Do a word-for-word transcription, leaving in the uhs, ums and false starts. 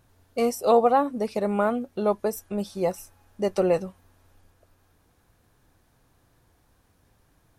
Es obra de Germán López Mejías, de Toledo.